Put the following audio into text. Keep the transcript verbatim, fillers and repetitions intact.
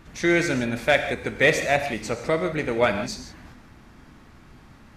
truism in the fact that the best athletes are probably the ones